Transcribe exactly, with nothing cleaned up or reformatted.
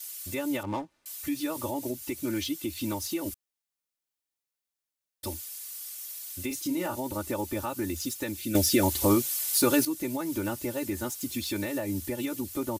Dernièrement, plusieurs grands groupes technologiques et financiers ont destiné à rendre interopérables les systèmes financiers entre eux. Ce réseau témoigne de l'intérêt des institutionnels à une période où peu d'entreprises